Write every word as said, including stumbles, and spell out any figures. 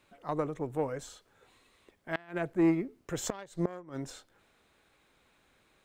other little voice, and at the precise moment